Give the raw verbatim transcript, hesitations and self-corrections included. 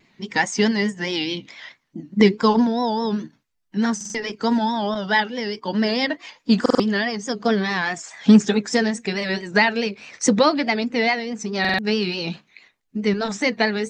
Indicaciones de, de cómo, no sé, de cómo darle de comer y combinar eso con las instrucciones que debes darle. Supongo que también te debe enseñar de, de, no sé, tal vez